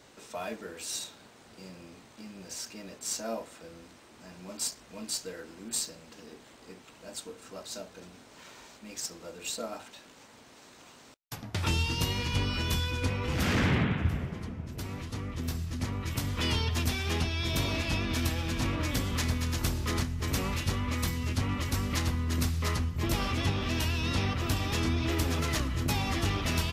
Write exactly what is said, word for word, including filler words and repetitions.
fibers in in the skin itself, and and once once they're loosened, it, it that's what fluffs up and makes the leather soft.